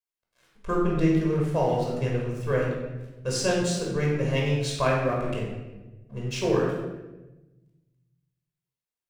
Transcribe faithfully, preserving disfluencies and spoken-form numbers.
Perpendicular falls at the end of a thread, ascents that bring the hanging spider up again. In short,